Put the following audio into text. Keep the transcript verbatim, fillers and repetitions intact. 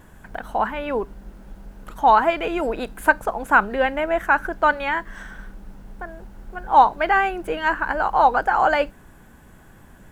แต่ขอให้อยู่ขอให้ได้อยู่อีกสักสองสามเดือนได้ไหมคะคือตอนเนี้ยมันมันออกไม่ได้จริงๆอะค่ะแล้วออกก็จะเอาอะไร